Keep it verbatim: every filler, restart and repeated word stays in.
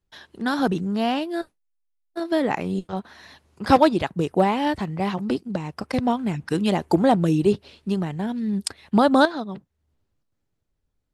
Nó hơi bị ngán á. Nó với lại ờ, không có gì đặc biệt quá á, thành ra không biết bà có cái món nào kiểu như là cũng là mì đi nhưng mà nó ừm, mới mới hơn không?